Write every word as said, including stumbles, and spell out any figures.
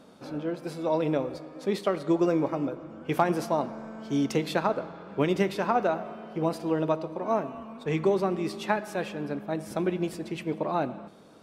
messengers, this is all he knows. So he starts Googling Muhammad. He finds Islam. He takes Shahada. When he takes Shahada, he wants to learn about the Quran. So he goes on these chat sessions and finds somebody needs to teach me Quran.